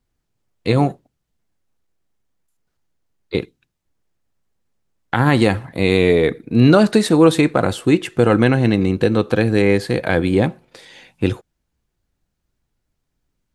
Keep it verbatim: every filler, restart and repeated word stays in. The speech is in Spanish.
Es un, eh, ah, ya. Eh, no estoy seguro si hay para Switch, pero al menos en el Nintendo tres D S había. El